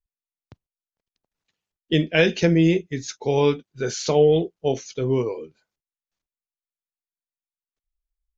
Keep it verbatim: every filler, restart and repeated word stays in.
In alchemy it's called the soul of the world.